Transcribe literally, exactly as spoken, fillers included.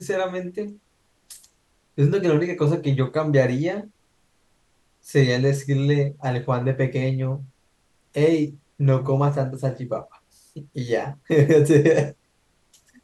sinceramente, yo siento que la única cosa que yo cambiaría sería el decirle al Juan de pequeño, hey, no comas tanta salchipapa. Y ya.